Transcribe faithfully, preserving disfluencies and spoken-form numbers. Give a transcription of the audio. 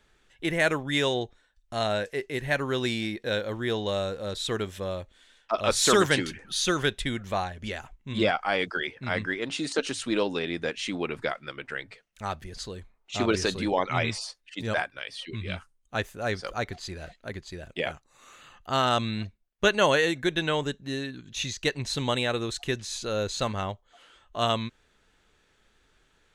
It had a real, uh, it, it had a really, uh, a real uh, uh, sort of uh, a, a servant servitude. servitude vibe. Yeah. Mm. Yeah, I agree. Mm-hmm. I agree. And she's such a sweet old lady that she would have gotten them a drink. Obviously. She Obviously. would have said, "Do you want ice?" Mm-hmm. She's yep. that nice. She would, mm-hmm. Yeah. I, I, so. I could see that. I could see that. Yeah. yeah. Um, but no, good to know that uh, she's getting some money out of those kids uh, somehow. Um,